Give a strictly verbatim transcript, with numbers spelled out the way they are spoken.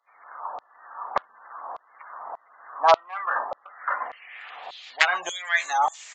Now remember, what I'm doing right now